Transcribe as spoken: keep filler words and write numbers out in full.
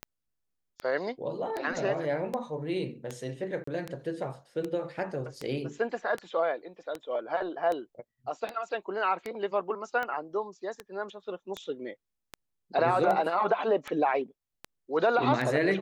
فاهمني؟ والله يعني انا اه شايف. يعني هم حرين، بس الفكره كلها انت بتدفع في ديفندر حتى لو بس بس تسعين. انت سالت سؤال انت سالت سؤال هل هل اصل احنا مثلا كلنا عارفين ليفربول مثلا عندهم سياسه ان انا مش هصرف نص جنيه، انا هقعد انا بالظبط. هقعد احلب في اللعيبه، وده اللي ومع حصل. انت ذلك